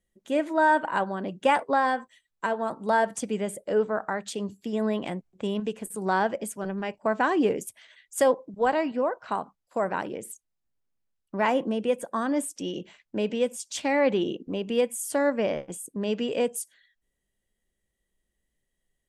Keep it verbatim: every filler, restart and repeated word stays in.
give love. I want to get love. I want love to be this overarching feeling and theme because love is one of my core values. So what are your core values? Right? Maybe it's honesty. Maybe it's charity. Maybe it's service. Maybe it's